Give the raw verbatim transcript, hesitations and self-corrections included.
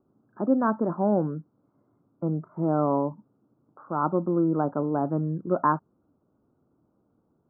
I did not get home until probably like eleven, after